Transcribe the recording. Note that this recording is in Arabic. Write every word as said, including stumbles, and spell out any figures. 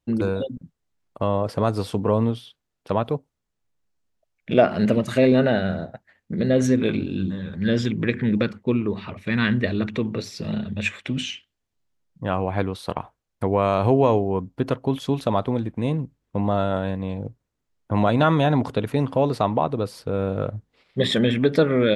اه. آه، سمعت ذا سوبرانوس؟ سمعته؟ لا، انت متخيل ان انا منزل ال... منزل بريكنج باد كله حرفيا عندي على اللابتوب، بس ما ما شفتوش. يعني هو حلو الصراحة. هو هو وبيتر كول سول سمعتهم الاتنين. هما يعني هما اي نعم يعني مختلفين خالص عن بعض، بس آه، مش مش بيتر